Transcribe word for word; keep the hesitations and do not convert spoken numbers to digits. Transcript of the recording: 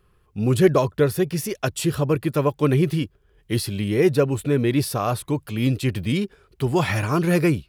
مجھے ڈاکٹر سے کسی اچھی خبر کی توقع نہیں تھی، اس لیے جب اس نے میری ساس کو کلین چٹ دی تو وہ حیران رہ گئی۔